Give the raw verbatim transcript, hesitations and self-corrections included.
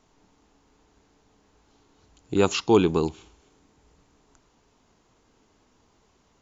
я в школе был